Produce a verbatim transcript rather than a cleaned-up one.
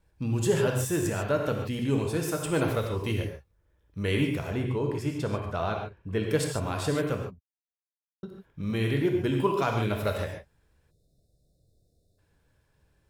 مجھے حد سے زیادہ تبدیلیوں سے سچ میں نفرت ہوتی ہے۔ میری گاڑی کو کسی چمکدار، دلکش تماشے میں تب میرے لیے بالکل قابل نفرت ہے۔